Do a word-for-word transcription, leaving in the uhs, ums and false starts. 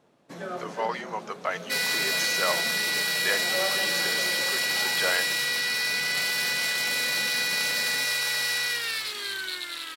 The volume of the binucleate cell then increases to produce a giant